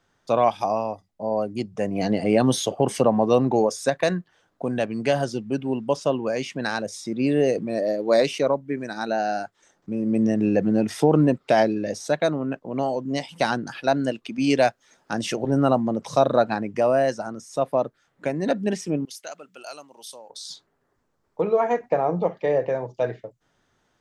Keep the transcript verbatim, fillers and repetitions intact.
صراحة اه اه جدا، يعني ايام السحور في رمضان جوه السكن كنا بنجهز البيض والبصل وعيش من على السرير، م- وعيش يا ربي من على من من ال- من الفرن بتاع السكن، ون- ونقعد نحكي عن احلامنا الكبيرة، عن شغلنا لما نتخرج، عن الجواز، عن السفر، وكأننا بنرسم المستقبل بالقلم الرصاص. كل واحد كان عنده حكاية كده مختلفة.